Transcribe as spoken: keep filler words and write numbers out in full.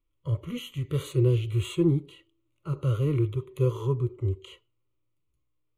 En plus du personnage de Sonic, apparaît le Docteur Robotnik.